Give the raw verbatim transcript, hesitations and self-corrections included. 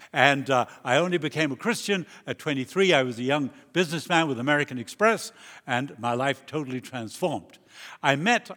And uh, I only became a Christian at twenty-three. I was a young businessman with American Express, and my life totally transformed. I met